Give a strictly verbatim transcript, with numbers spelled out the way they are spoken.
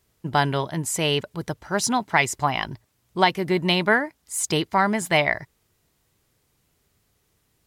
Bundle and save with the Personal Price Plan. Like a good neighbor, State Farm is there.